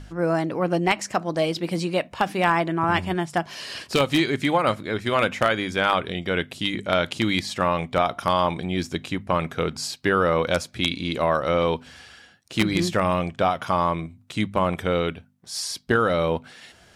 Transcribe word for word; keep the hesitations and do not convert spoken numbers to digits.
ruined, or the next couple days because you get puffy eyed and all that mm. kind of stuff. So if you if you want to if you want to try these out, and you go to Q, uh, Q E strong dot com and use the coupon code Spero, S P E R O, Q E strong dot com, coupon code Spero.